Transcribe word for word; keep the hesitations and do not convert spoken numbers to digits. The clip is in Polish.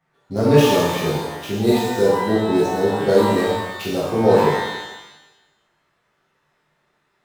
Namyślam się, czy miejsce wybuchu jest na Ukrainie, czy na Pomorzu.